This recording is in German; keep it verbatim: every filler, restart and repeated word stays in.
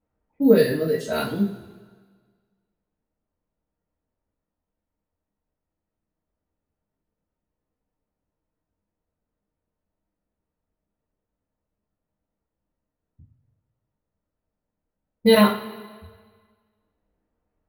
Cool, muss ich sagen. Ja.